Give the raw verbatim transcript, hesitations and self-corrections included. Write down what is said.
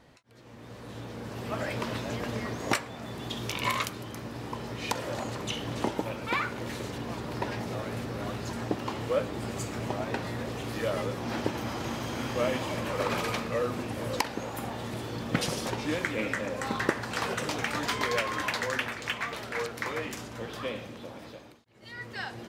What? Yeah. Virginia has. We're recording for Wait, we're staying.